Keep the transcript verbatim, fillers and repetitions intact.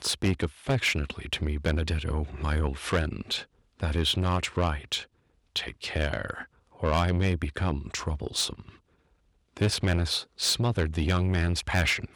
Speak affectionately to me, Benedetto, my old friend. That is not right. Take care, or I may become troublesome." This menace smothered the young man's passion